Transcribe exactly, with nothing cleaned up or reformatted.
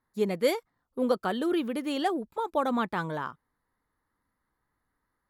என்னது, உங்க கல்லூரி விடுதியில உப்மா போட மாட்டாங்களா?